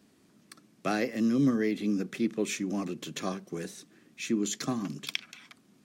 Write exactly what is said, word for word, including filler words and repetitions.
By enumerating the people she wanted to talk with, she was calmed.